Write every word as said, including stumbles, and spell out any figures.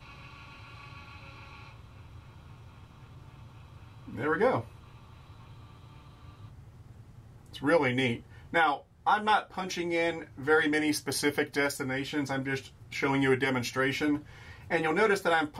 There we go. It's really neat. Now, I'm not punching in very many specific destinations. I'm just showing you a demonstration. And you'll notice that I'm